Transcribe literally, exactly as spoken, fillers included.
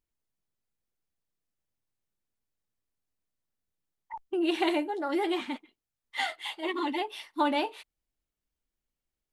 Ghê, có nổi da gà. Ê, hồi đấy hồi đấy